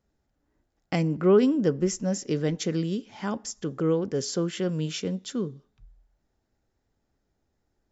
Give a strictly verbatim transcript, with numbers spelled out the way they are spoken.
and growing the business eventually helps to grow the social mission too.